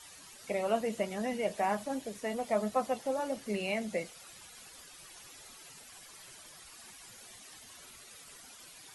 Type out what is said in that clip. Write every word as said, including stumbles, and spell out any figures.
Creo los diseños desde casa, entonces lo que hago es pasárselo a los clientes.